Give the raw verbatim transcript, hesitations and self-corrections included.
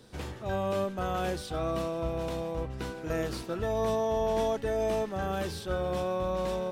O my soul, bless the Lord, O my soul.